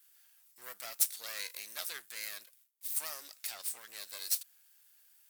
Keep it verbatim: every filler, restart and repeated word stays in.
we're about to play another band from California that is